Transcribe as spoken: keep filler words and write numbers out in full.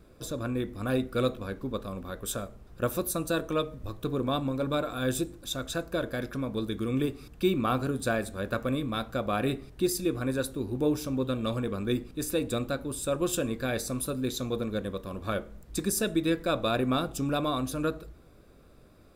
भन्ने भनाई गलत भएको बताउनु भएको छ। रफत सञ्चार क्लब भक्तपुरमा मंगलबार आयोजित साक्षात्कार कार्यक्रममा बोल्दै गुरुङले केही मागहरू जायज भए तापनि मागका बारे केसीले भने जस्तो हुबहु सम्बोधन नहुने भन्दै यसलाई जनताको सर्वोच्च निकाय संसदले सम्बोधन गर्ने बताउनुभयो। चिकित्सा विधेयकका बारेमा जुम्लामा अनसनरत